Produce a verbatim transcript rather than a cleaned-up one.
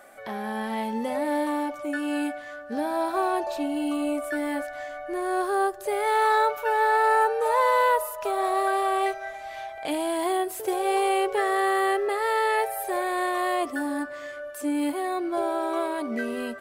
I love thee, Lord Jesus. Look down from the sky and stay by my side until morning.